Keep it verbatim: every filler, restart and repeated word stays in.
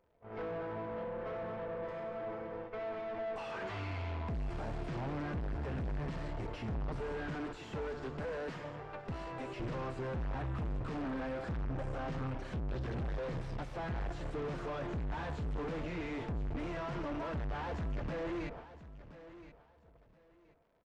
یکی حاضر همه چی شد دوپت یکی حاضر هر کن کنه یا خنده فرمید به جنخت اصلا هرچی تو بخوای هرچی تو بگی میان دنبال هرچی که بری